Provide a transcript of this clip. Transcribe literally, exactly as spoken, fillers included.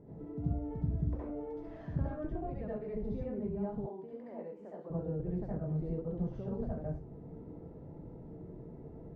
Გამარჯობა მეგაპირეთშია მედია ჰოლდინგ ხერეთის საზოგადოებრივი საგამოძიებო თორშოუ სადღაც